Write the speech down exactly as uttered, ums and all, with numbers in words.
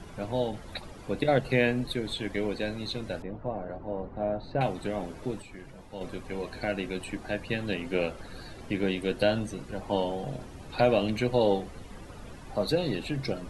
然后我第二天就是给我家庭医生打电话，然后他下午就让我过去，然后就给我开了一个去拍片的一个一个一个单子，然后拍完了之后，好像也是转